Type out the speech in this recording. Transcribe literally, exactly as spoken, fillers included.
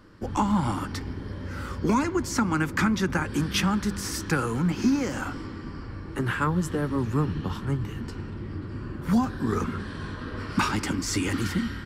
Odd. Why would someone have conjured that enchanted stone here? And how is there a room behind it? What room? I don't see anything.